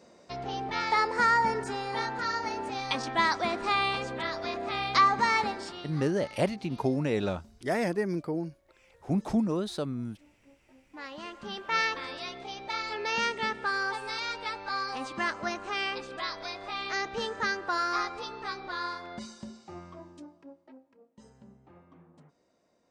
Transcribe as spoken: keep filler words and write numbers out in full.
Came from Holland too, and she brought with her a wooden shoe. Med, er det din kone, eller? Ja, ja, det er min kone. Hun kunne noget, som... My aunt came back from Niagara Falls, and she brought with her a ping pong ball.